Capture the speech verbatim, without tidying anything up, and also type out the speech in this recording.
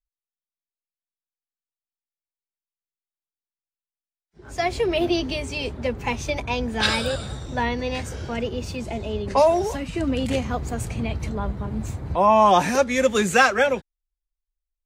Social media gives you depression, anxiety, loneliness, body issues and eating disorders. Oh. Social media helps us connect to loved ones. Oh, how beautiful is that? Round of